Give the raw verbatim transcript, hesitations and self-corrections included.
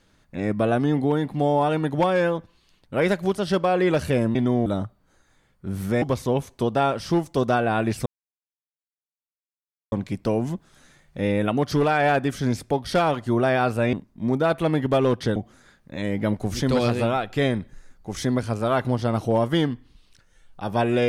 בלמים גרועים כמו ארי מגווייר, ראית קבוצה שבאה להילחם, ובסוף, תודה, שוב תודה לאליסון כי טוב, למרות שאולי היה עדיף שנספוג שער, כי אולי אז היה מודעת למגבלות שלו, גם כובשים בחזרה, כן, כובשים בחזרה כמו שאנחנו אוהבים, אבל